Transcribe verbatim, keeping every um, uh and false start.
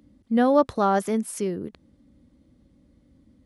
No applause ensued.